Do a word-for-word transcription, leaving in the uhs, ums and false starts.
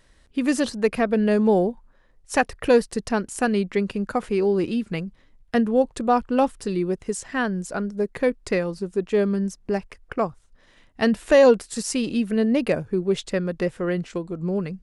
He visited the cabin no more, sat close to Tant Sunny drinking coffee all the evening, and walked about loftily with his hands under the coat-tails of the German's black cloth, and failed to see even a nigger who wished him a deferential good morning.